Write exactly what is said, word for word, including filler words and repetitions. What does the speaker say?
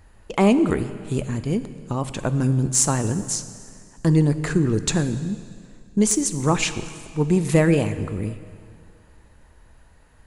Angry, he added, after a moment's silence, and in a cooler tone. Missus Rushworth will be very angry.